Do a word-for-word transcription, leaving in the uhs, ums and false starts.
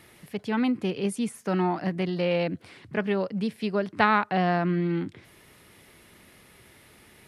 Effettivamente esistono, ehm, delle proprio difficoltà, ehm